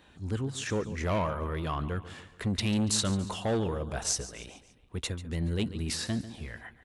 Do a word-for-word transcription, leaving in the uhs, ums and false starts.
A little short jar over yonder contains some cholera bacilli, which have been lately sent here.